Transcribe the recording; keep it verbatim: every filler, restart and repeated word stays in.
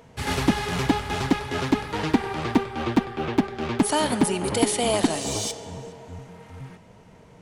Fahren Sie mit der Fähre.